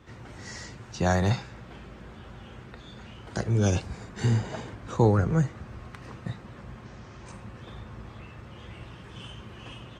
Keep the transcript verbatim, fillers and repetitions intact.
Trời này, tạnh người, khô lắm rồi.